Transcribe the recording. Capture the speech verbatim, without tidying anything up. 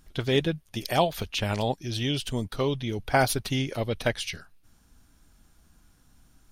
Activated, the alpha channel is used to encode the opacity of a texture.